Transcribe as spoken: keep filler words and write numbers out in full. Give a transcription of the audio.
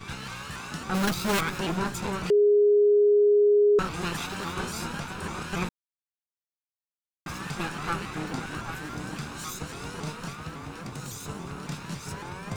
unless you are able to vegetables.